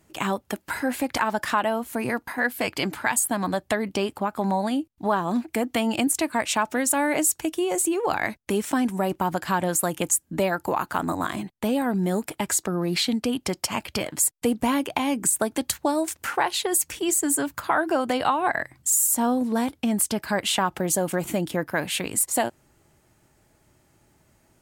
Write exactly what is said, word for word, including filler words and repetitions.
out the perfect avocado for your perfect impress them on the third date guacamole? Well, good thing Instacart shoppers are as picky as you are. They find ripe avocados like it's their guac on the line. They are milk expiration date detectives. They bag eggs like the twelve precious pieces of cargo they are. So let Instacart shoppers overthink your groceries. So